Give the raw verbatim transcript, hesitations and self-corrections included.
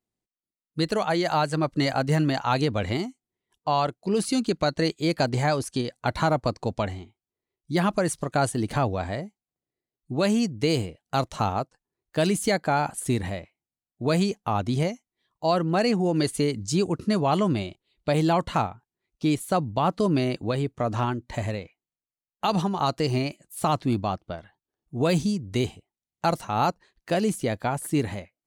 मित्रों, आइए आज हम अपने अध्ययन में आगे बढ़ें और कुलुस्सियों के पत्र एक अध्याय उसके अठारह पद को पढ़ें। यहाँ पर इस प्रकार से लिखा हुआ है, वही देह अर्थात कलीसिया का सिर है, वही आदि है और मरे हुओं में से जी उठने वालों में पहिलौठा कि सब बातों में वही प्रधान ठहरे। अब हम आते हैं सातवीं बात पर। वही देह अर्थात कलीसिया का सिर है।